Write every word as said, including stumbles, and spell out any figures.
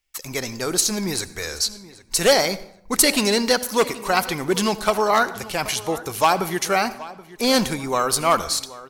and getting noticed in the music biz. Today, we're taking an in-depth look at crafting original cover art that captures both the vibe of your track and who you are as an artist.